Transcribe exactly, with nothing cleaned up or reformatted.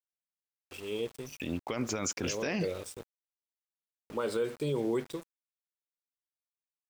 gente. Sim, quantos anos que eles têm? Graça. O mais velho tem oito.